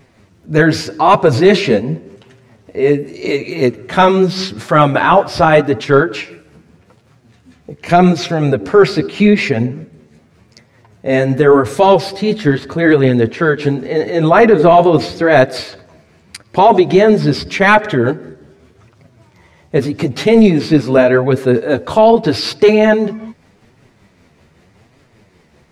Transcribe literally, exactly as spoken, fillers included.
there's opposition. It, it, it comes from outside the church. It comes from the persecution. And there were false teachers clearly in the church. And in light of all those threats, Paul begins this chapter as he continues his letter with a, a call to stand